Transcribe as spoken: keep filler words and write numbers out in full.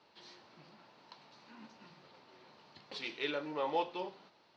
Sí, es la misma moto.